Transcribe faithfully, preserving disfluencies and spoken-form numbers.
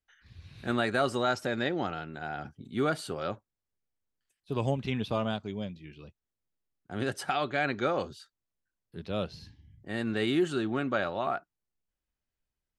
And like that was the last time they won on uh, U S soil. So the home team just automatically wins usually. I mean, that's how it kind of goes. It does. And they usually win by a lot.